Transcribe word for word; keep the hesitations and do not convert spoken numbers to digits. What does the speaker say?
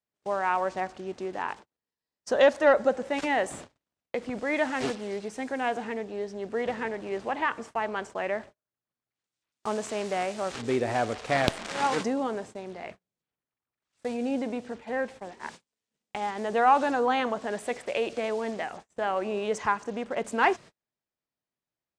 four hours after you do that. So if there, but the thing is, if you breed one hundred ewes, you synchronize one hundred ewes, and you breed one hundred ewes, what happens five months later on the same day? Or be to have a calf. They're all due on the same day. So you need to be prepared for that. And they're all going to land within a six to eight day window. So you just have to be, it's nice.